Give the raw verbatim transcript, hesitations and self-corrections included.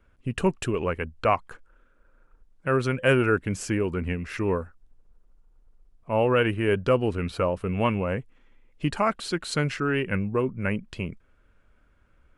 He took to it like a duck. There was an editor concealed in him, sure. Already he had doubled himself in one way. He talked sixth century and wrote nineteenth.